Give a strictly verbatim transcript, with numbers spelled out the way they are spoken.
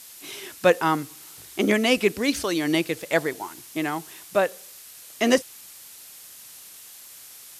But, um, and you're naked briefly, you're naked for everyone, you know. But, and this,